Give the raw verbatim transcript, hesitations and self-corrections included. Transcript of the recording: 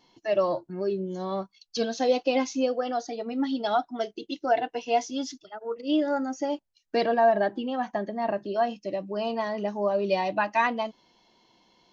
Pero, uy, no, yo no sabía que era así de bueno, o sea, yo me imaginaba como el típico R P G así, súper aburrido, no sé, pero la verdad tiene bastante narrativa, historias buenas, la jugabilidad es bacana.